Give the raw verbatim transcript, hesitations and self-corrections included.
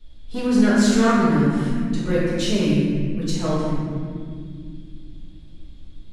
He was not strong enough to break the chain which held him.